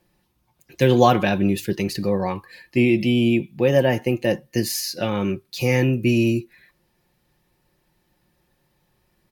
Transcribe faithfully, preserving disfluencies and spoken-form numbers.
there's a lot of avenues for things to go wrong. The the way that I think that this um, can be